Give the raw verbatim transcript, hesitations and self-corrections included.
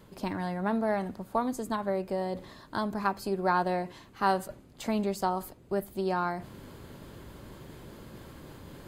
you can't really remember and the performance is not very good, um, perhaps you'd rather have trained yourself with V R